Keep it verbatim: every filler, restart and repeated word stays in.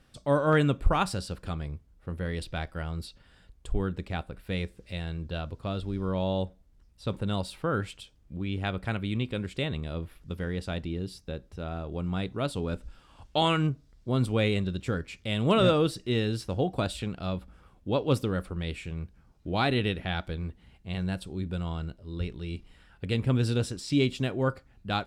or are in the process of coming from various backgrounds toward the Catholic faith. And uh, because we were all something else first, we have a kind of a unique understanding of the various ideas that uh, one might wrestle with on one's way into the church. And one of yeah. those is the whole question of what was the Reformation? Why did it happen? And that's what we've been on lately. Again, come visit us at c h network dot